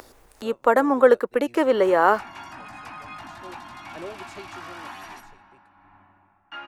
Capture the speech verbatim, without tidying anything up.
இப்படம் உங்களுக்கு பிடிக்கவில்லையா?